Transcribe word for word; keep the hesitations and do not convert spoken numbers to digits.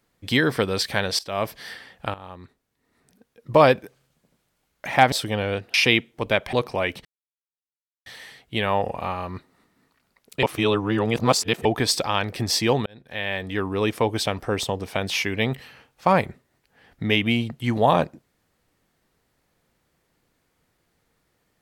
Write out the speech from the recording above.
gear for this kind of stuff. Um, but having so going to shape what that look like. You know, um, if you're really focused on concealment and you're really focused on personal defense shooting, fine. Maybe you want